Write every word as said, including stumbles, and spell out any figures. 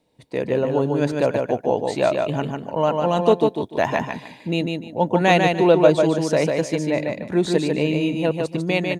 yhteydellä voi myös käydä kokouksia, ihan ollaan, ollaan totuttu tähän, niin, niin onko näin, että tulevaisuudessa ehkä sinne Brysseliin ei niin helposti mennä,